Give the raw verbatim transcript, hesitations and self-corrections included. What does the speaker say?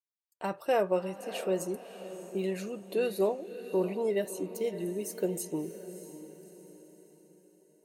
Après avoir été choisi, il joue deux ans pour l'université du Wisconsin.